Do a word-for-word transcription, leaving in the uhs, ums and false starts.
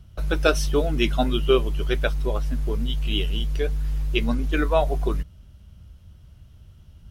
L'interprétation des grandes œuvres du répertoire symphonique lyrique est mondialement reconnue.